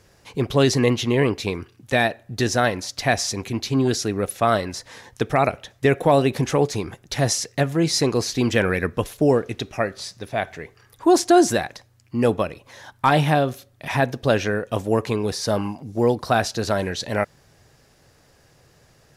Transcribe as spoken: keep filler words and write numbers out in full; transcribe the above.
employs an engineering team that designs, tests, and continuously refines the product. Their quality control team tests every single steam generator before it departs the factory. Who else does that? Nobody. I have had the pleasure of working with some world-class designers and our